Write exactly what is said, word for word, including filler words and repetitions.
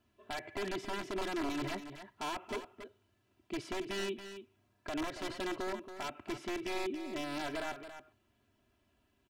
active listening से मेरा meaning है आप किसी भी कन्वर्सेशन को, आप किसी भी अगर आप